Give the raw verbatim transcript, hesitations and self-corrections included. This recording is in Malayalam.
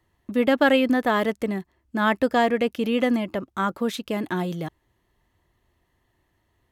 വിടപറയുന്ന താരത്തിന് നാട്ടുകാരുടെ കിരീടനേട്ടം ആഘോഷിക്കാൻ ആയില്ല